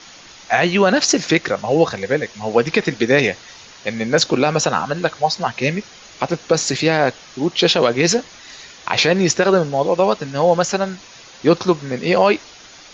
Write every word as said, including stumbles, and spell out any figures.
ايوه نفس الفكره، ما هو خلي بالك، ما هو دي كانت البدايه، ان الناس كلها مثلا عامل لك مصنع كامل حاطط بس فيها كروت شاشه واجهزه، عشان يستخدم الموضوع دوت ان هو مثلا يطلب من اي اي